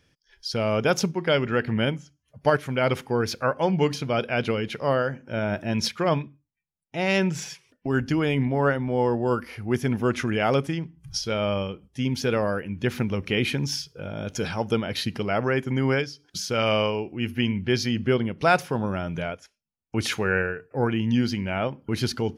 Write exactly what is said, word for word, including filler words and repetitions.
So that's a book I would recommend. Apart from that, of course, our own books about Agile H R uh, and Scrum. And we're doing more and more work within virtual reality. So teams that are in different locations uh, to help them actually collaborate in new ways. So we've been busy building a platform around that, which we're already using now, which is called